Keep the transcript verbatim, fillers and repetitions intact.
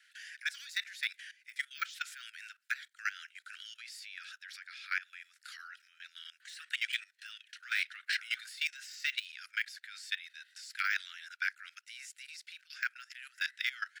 And it's always interesting, if you watch the film in the background, you can always see, uh, there's like a highway with cars moving along, something you can build, right? Structure. You can see the city of Mexico City, the, the skyline in the background, but these, these people have nothing to do with that. They are